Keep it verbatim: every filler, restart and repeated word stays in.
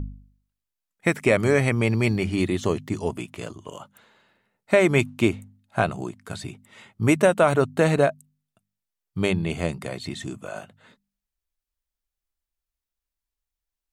Hetkeä myöhemmin Minni-hiiri soitti ovikelloa. Hei Mikki, hän huikkasi. Mitä tahdot tehdä? Minni henkäisi syvään.